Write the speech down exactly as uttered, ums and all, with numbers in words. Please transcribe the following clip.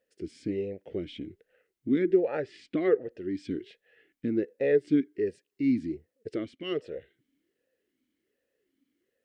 It's the same question. Where do I start with the research? And the answer is easy. It's our sponsor.